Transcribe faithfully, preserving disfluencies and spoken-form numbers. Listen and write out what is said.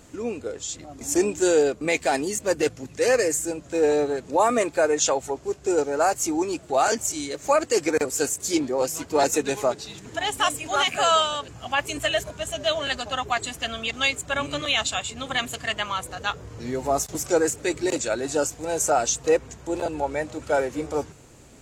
lungă și sunt mecanisme de putere, sunt oameni care și-au făcut relații unii cu alții. E foarte greu să schimbi o situație de fapt. Presa spune că v-ați înțeles cu P S D-ul în legătură cu aceste numiri. Noi sperăm că nu e așa și nu vrem să credem asta, da? Eu v-am spus că respect legea. Legea spune să aștept până în momentul în care vin